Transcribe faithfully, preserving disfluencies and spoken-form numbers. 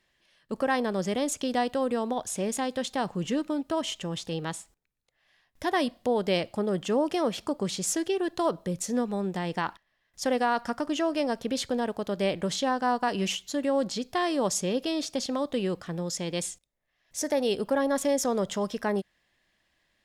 ウクライナのゼレンスキー大統領も制裁としては不十分と主張しています。ただ一方で、この上限を低くしすぎると別の問題が、それが価格上限が厳しくなることでロシア側が輸出量自体を制限してしまうという可能性です。すでにウクライナ戦争の長期化に